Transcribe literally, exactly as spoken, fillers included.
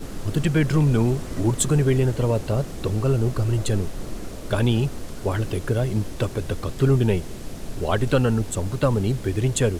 మొదటి బెడ్రూమ్ను ఊడ్చుకొని వెళ్ళిన తర్వాత దొంగలను గమనించాను, కానీ వాళ్ళ దగ్గర ఇంత పెద్ద కత్తులుండినాయి. వాటితో నన్ను చంపుతామని బెదిరించారు.